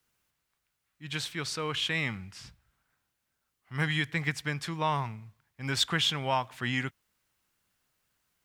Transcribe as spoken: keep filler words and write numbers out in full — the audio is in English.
You just feel so ashamed. Or maybe you think it's been too long in this Christian walk for you to